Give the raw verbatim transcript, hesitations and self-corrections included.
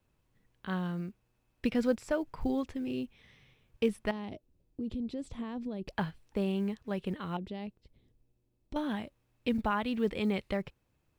Um, because what's so cool to me is that we can just have like a thing, like an object, but embodied within it, there